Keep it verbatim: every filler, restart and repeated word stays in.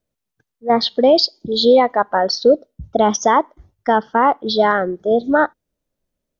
Després gira cap al sud, traçat que fa ja en terme